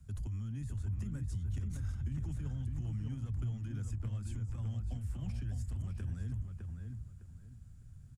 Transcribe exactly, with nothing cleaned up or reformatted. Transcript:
être menée sur cette thématique. Une conférence pour mieux appréhender la séparation parents-enfants chez l'assistante maternelle.